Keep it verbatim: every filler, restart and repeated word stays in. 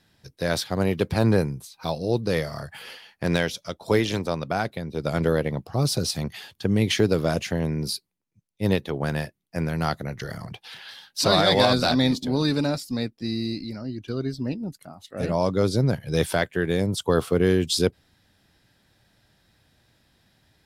They ask how many dependents, how old they are. And there's equations on the back end through the underwriting and processing to make sure the veteran's in it to win it and they're not going to drown. So oh, yeah, I love guys, that. I mean, we'll even estimate the, you know, utilities maintenance cost, right? It all goes in there. They factored in square footage, zip.